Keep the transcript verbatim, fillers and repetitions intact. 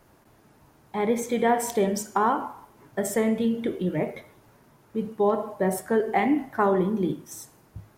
"Aristida" stems are ascending to erect, with both basal and cauline leaves.